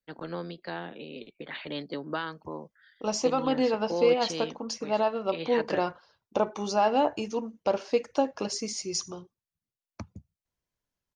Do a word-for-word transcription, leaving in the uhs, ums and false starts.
econòmica, eh, era gerente de un banco, La seva tenía manera su de fer ha estat coche, pues considerada de es pulcra, atra- reposada i d'un perfecte classicisme.